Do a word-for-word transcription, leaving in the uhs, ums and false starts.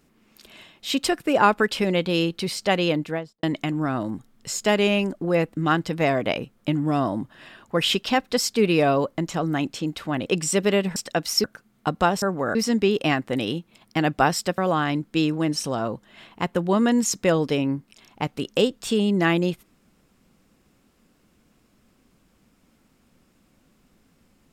She took the opportunity to study in Dresden and Rome, studying with Monteverdi in Rome, where she kept a studio until nineteen twenty, exhibited her of a bust of her work, Susan B. Anthony, and a bust of Caroline B. Winslow at the Women's Building at the eighteen ninety